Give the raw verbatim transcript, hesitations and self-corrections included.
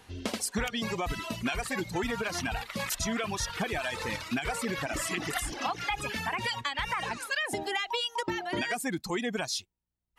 スクラビングバブル流せるトイレブラシなら口裏もしっかり洗えて流せるから清潔。僕たち働くあなた楽するスクラビングバブル流せるトイレブラシ。